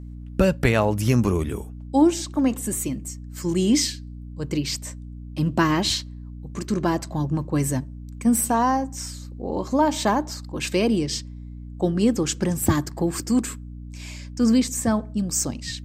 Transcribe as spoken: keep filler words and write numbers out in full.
Papel de embrulho. Hoje, como é que se sente? Feliz ou triste? Em paz ou perturbado com alguma coisa? Cansado ou relaxado com as férias? Com medo ou esperançado com o futuro? Tudo isto são emoções.